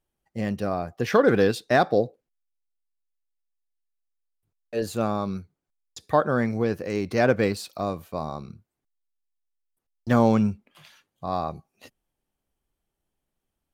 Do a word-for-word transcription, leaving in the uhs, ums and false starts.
And uh, the short of it is, Apple is um, is partnering with a database of um, known um,